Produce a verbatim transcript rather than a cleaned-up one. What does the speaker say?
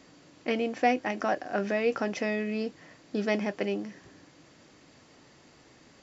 and in fact I got a very contrary event happening